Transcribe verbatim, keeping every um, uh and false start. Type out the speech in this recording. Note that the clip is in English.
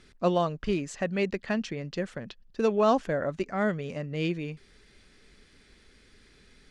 A long peace had made the country indifferent to the welfare of the army and navy.